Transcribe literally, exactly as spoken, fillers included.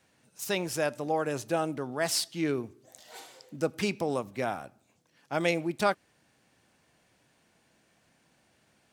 things that the Lord has done to rescue the people of God. I mean, we talk